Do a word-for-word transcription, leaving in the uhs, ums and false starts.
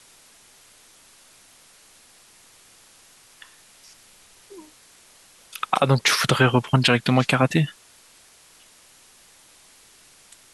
Ah, donc tu voudrais reprendre directement karaté?